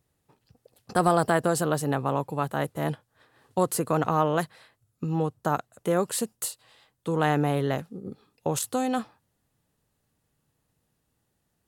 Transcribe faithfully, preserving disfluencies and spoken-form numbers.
tavalla tai toisella sinne valokuvataiteen otsikon alle, mutta teokset tulee meille ostoina.